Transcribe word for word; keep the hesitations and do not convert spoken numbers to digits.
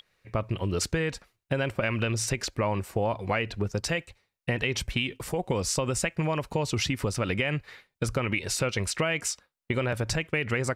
button on this build. And then for emblems, six brown, four white with attack and H P focus. So the second one, of course, Urshifu as well again, is going to be Surging Strikes. You're going to have attack weight, Razor